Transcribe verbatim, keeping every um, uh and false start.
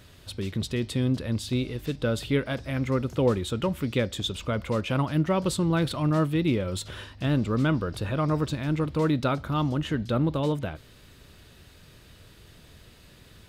But you can stay tuned and see if it does here at Android Authority. So don't forget to subscribe to our channel and drop us some likes on our videos. And remember to head on over to android authority dot com once you're done with all of that.